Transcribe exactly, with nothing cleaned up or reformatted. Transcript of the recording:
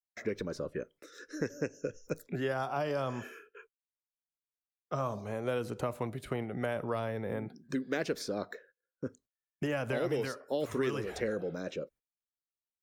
contradicted myself yet. yeah, I um. Oh man, that is a tough one between Matt Ryan and the matchups suck. yeah, they're all, I mean, they're all three really... of them are terrible matchup.